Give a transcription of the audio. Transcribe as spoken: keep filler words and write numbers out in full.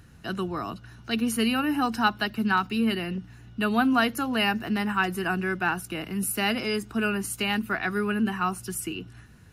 of the world, like a city on a hilltop that cannot be hidden. No one lights a lamp and then hides it under a basket. Instead, it is put on a stand for everyone in the house to see.